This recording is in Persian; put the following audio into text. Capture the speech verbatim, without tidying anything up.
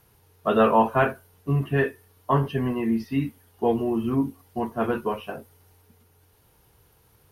و در آخر اینکه آنچه مینویسید با موضوع مرتبط باشد.